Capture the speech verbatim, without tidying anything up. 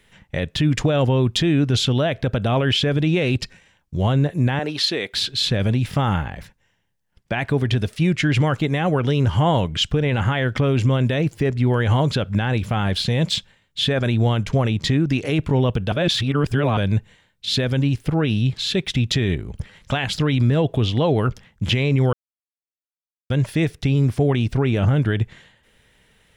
At two twelve oh two, the Select up one dollar seventy-eight, one ninety-six seventy-five. Back over to the futures market now, where lean hogs put in a higher close Monday. February hogs up ninety-five cents, seventy-one twenty-two. The April up a dollar, Cedar eleven, seventy-three sixty-two. Class three milk was lower. January fifteen forty-three a hundred.